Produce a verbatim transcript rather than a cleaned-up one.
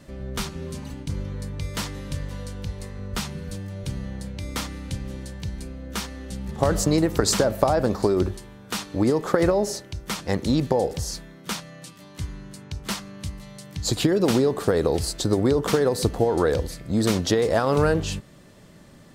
Parts needed for step five include wheel cradles and E-bolts. Secure the wheel cradles to the wheel cradle support rails using J Allen wrench